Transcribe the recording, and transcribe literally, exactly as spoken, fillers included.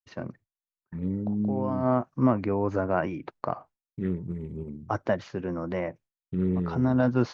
ですよね。うーここん。は、まあ餃子がいいとかうんうんあったりするので、うん。うまあ、ん。必ず